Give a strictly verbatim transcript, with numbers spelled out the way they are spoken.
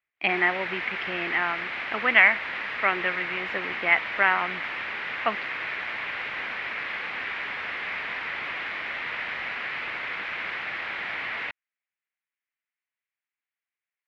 and I will be picking um, a winner from the reviews that we get from oh,